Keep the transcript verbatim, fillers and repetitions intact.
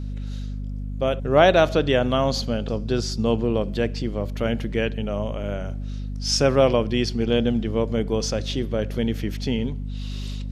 But right after the announcement of this noble objective of trying to get, you know, uh, several of these Millennium Development Goals achieved by twenty fifteen,